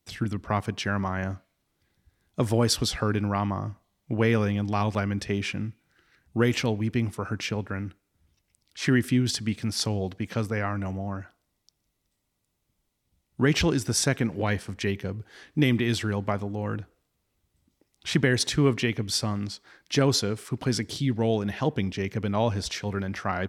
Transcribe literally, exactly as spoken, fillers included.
through the prophet Jeremiah. A voice was heard in Ramah, wailing and loud lamentation, Rachel weeping for her children. She refused to be consoled because they are no more. Rachel is the second wife of Jacob, named Israel by the Lord. She bears two of Jacob's sons, Joseph, who plays a key role in helping Jacob and all his children and tribes